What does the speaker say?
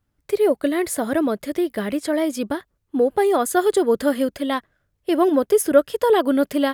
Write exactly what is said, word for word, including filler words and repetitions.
ରାତିରେ ଓକଲାଣ୍ଡ ସହର ମଧ୍ୟ ଦେଇ ଗାଡ଼ି ଚଳାଇ ଯିବା ମୋ ପାଇଁ ଅସହଜ ବୋଧ ହେଉଥିଲା ଏବଂ ମୋତେ ସୁରକ୍ଷିତ ଲାଗୁନଥିଲା।